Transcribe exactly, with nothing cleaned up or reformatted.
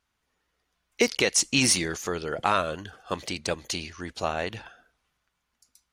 "It gets easier further on," Humpty Dumpty replied.